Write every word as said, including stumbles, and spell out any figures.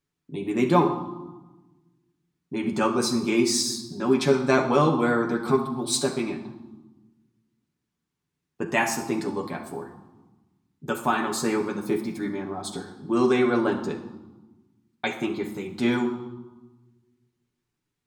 Maybe they don't. Maybe Douglas and Gase know each other that well where they're comfortable stepping in. But that's the thing to look out for. The final say over the fifty-three man roster. Will they relent it? I think if they do,